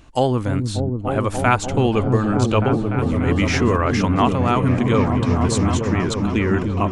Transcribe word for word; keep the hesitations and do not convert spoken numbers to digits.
All events, I have a fast hold of Bernard's double, and you may be sure I shall not allow him to go until this mystery is cleared up.